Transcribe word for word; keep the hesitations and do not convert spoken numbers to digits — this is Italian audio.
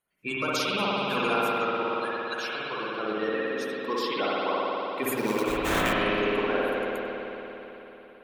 Il bacino idrografico attuale lascia ancora intravedere questi corsi d'acqua che furono ricoperti.